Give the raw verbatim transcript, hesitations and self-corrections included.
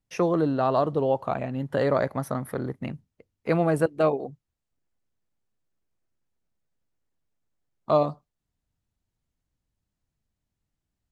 الشغل اللي على ارض الواقع، يعني انت ايه رايك مثلا في الاتنين؟ ايه مميزات ده و... اه.